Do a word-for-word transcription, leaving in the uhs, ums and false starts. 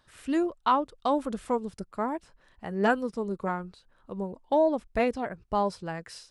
flew out over the front of the cart and landed on the ground, among all of Peter and Paul's legs.